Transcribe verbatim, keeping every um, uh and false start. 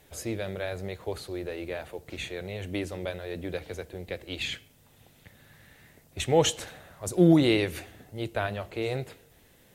A szívemre ez még hosszú ideig el fog kísérni, és bízom benne, hogy a gyülekezetünket is. És most az új év nyitányaként